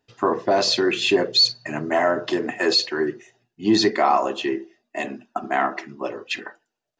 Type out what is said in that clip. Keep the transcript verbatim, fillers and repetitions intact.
professorships in American history, musicology, and American literature.